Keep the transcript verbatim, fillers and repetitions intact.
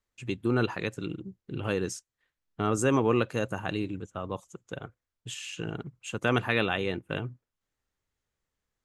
مش بيدونا الحاجات ال- الهاي ريسك. انا زي ما بقول لك كده، تحاليل بتاع ضغط بتاع، مش مش هتعمل حاجه للعيان، فاهم؟